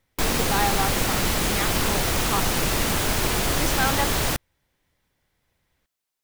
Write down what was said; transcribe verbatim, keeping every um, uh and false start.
The dialogue sounds natural and positive. This roundup